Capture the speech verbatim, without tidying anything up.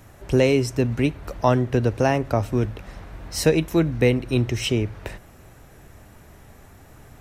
Place the brick onto the plank of wood so it would bend into shape.